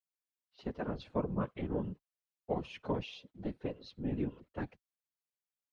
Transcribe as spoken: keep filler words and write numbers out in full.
Se transforma en un Oshkosh Defense Medium táctico.